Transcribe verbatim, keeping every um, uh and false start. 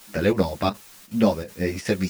dell'Europa, dove i servizi